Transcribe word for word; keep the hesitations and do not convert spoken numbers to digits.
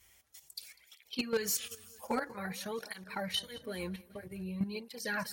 He was court-martialed and partially blamed for the Union disaster.